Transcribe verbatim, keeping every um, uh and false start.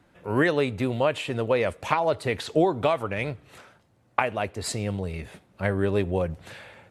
really do much in the way of politics or governing, I'd like to see him leave. I really would.